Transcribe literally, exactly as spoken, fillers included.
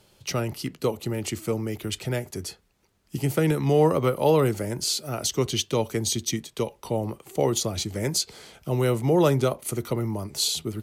to try and keep documentary filmmakers connected. You can find out more about all our events at scottishdocinstitute.com forward slash events, and we have more lined up for the coming months with